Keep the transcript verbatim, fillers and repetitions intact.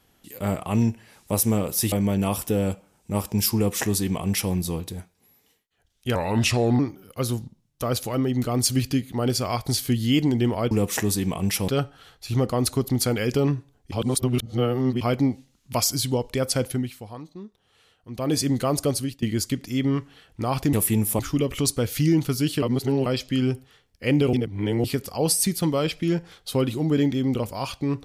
äh, an, was man sich einmal nach der nach dem Schulabschluss eben anschauen sollte? Ja, anschauen, also da ist vor allem eben ganz wichtig, meines Erachtens für jeden in dem Alter, Schulabschluss eben anschauen, sich mal ganz kurz mit seinen Eltern halten, was ist überhaupt derzeit für mich vorhanden? Und dann ist eben ganz, ganz wichtig, es gibt eben nach dem auf jeden Fall Schulabschluss bei vielen Versicherern, zum Beispiel Änderungen. Wenn ich jetzt ausziehe zum Beispiel, sollte ich unbedingt eben darauf achten,